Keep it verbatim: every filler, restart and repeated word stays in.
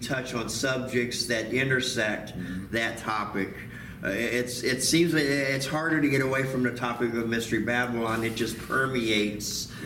touch on subjects that intersect mm-hmm. that topic. Uh, it's it seems it's harder to get away from the topic of Mystery Babylon. It just permeates